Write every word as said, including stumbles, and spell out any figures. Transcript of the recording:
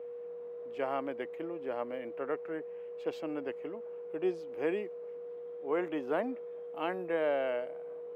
जहाँ आम देखिलु जहाँ आम इंट्रोडक्टरी सेशन में देखिलु it is very well designed and